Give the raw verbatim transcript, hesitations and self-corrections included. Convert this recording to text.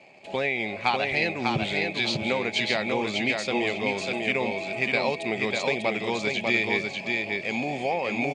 Explain how to handle how to handle. Just know that you got goals and meet some of your goals. If you don't hit that ultimate goal, just think about the goals that you did hit and move on. Move